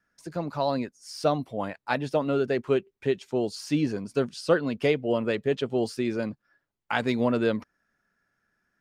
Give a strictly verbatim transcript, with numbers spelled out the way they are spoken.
to come calling at some point. I just don't know that they put pitch full seasons. They're certainly capable, and if they pitch a full season, I think one of them